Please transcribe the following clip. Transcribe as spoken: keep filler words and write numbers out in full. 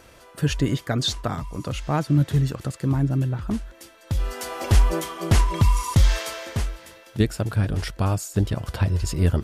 verstehe ich ganz stark unter Spaß und natürlich auch das gemeinsame Lachen. Wirksamkeit und Spaß sind ja auch Teile des Ehrenamts.